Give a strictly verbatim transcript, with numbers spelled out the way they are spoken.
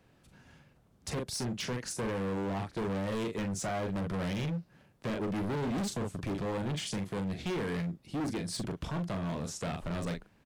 tips and tricks that are locked away inside my brain that would be really useful for people and interesting for them to hear. And he was getting super pumped on all this stuff, and I was like,